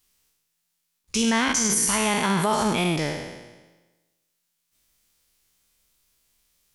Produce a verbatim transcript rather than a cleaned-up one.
Die Martins feiern am Wochenende.